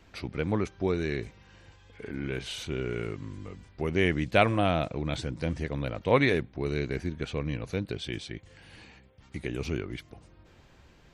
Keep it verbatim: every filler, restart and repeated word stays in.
Supremo les puede les eh, puede evitar una, una sentencia condenatoria y puede decir que son inocentes, sí, sí, y que yo soy obispo.